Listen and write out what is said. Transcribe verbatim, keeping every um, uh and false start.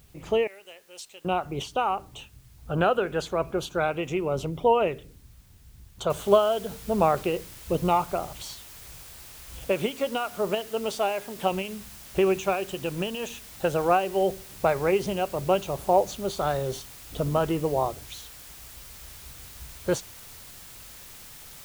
Clear that this could not be stopped, another disruptive strategy was employed: to flood the market with knockoffs. If he could not prevent the Messiah from coming, he would try to diminish his arrival by raising up a bunch of false messiahs to muddy the waters. This